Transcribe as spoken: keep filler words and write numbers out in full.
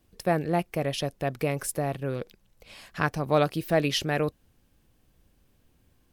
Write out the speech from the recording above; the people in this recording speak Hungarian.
ötven legkeresettebb gangsterről. Hát ha valaki felismer ott